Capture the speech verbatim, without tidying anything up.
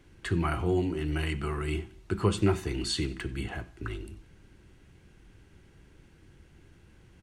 to my home in Maybury because nothing seemed to be happening.